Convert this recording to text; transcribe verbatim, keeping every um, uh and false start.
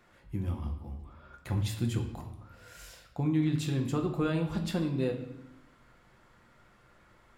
유명하고 경치도 좋고. 공육일칠 님 저도 고향이 화천인데